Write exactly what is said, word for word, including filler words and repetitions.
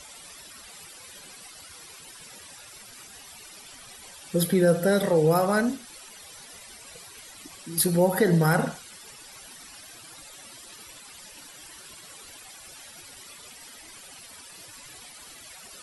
Los piratas robaban, supongo que el mar.